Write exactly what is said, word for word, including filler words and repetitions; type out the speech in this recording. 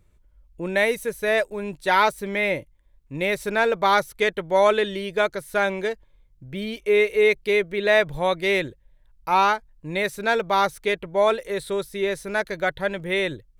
उन्नैस सए उनचासमे, national basketball लीगक सङ्ग बी.ए.ए. के विलय भऽ गेल आ नेशनल बास्केटबॉल एसोसिएशनक गठन भेल।